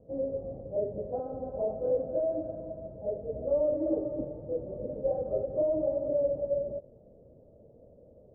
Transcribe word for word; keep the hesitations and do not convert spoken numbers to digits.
has become operational and is no use. But you give them a strong mandate